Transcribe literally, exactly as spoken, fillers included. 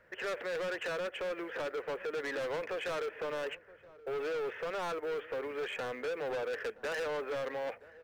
یک راست محور کرج چالو صد فاصله بیلوان تا شهرستانک، حوزه استان البرز تا روز شنبه مورخ ده آذر ماه